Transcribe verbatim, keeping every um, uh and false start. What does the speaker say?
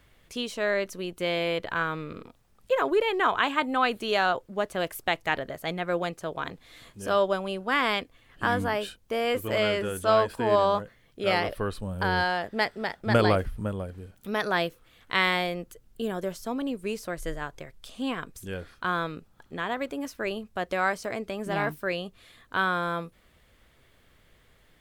T-shirts. We did, um, you know, we didn't know. I had no idea what to expect out of this. I never went to one. Yeah. So when we went, Huge. I was like, this is so cool. Stadium, right? Yeah. The first one. Yeah. Uh, Met, Met, MetLife. MetLife. MetLife, yeah. MetLife. And, you know, there's so many resources out there. Camps. Yes. Um, not everything is free, but there are certain things that yeah. are free. Um,